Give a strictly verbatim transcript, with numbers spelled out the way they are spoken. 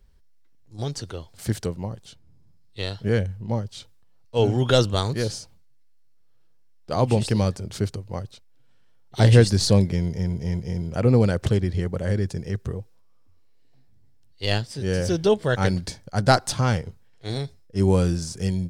Months ago. fifth of March. Yeah. Yeah, March. Oh, yeah. Ruger's Bounce? Yes. The album came out on the fifth of March. I heard this song in, in, in, in, I don't know when I played it here, but I heard it in April. Yeah, it's a, yeah. it's a dope record. And at that time, mm-hmm. it was in